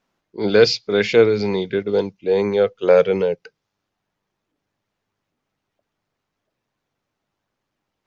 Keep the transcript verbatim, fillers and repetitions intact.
Less pressure is needed when playing your clarinet.